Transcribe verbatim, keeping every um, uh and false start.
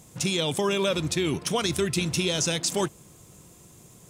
T L four eleven two, twenty thirteen T S X four.